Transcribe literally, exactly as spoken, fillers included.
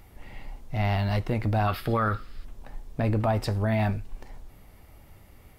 and I think about four megabytes of RAM.